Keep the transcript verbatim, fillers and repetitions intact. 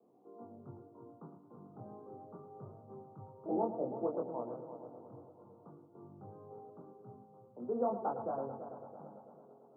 ผมว่าผมควรจะพอแล้วผมจะยอมตัดใจ